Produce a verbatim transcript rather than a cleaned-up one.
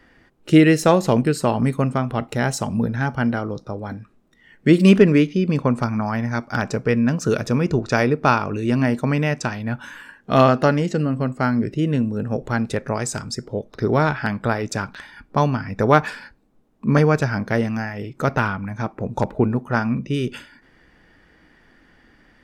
Key Result สองจุดสอง มีคนฟังพอดแคสต์ สองหมื่นห้าพัน ดาวน์โหลดต่อวันวีคนี้เป็นวีคที่มีคนฟังน้อยนะครับอาจจะเป็นหนังสืออาจจะไม่ถูกใจหรือเปล่าหรือยังไงก็ไม่แน่ใจนะเอ่อตอนนี้จำนวนคนฟังอยู่ที่ หนึ่งหมื่นหกพันเจ็ดร้อยสามสิบหก ถือว่าห่างไกลจากเป้าหมายแต่ว่าไม่ว่าจะห่างไกลยังไงก็ตามนะครับผมขอบคุณทุกครั้งที่